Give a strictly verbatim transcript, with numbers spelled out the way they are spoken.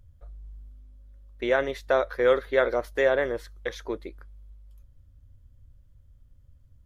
Pianista georgiar gaztearen eskutik.